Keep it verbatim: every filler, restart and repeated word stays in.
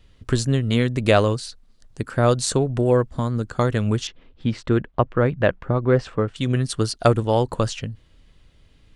The prisoner neared the gallows. The crowd so bore upon the cart in which he stood upright that progress for a few minutes was out of all question.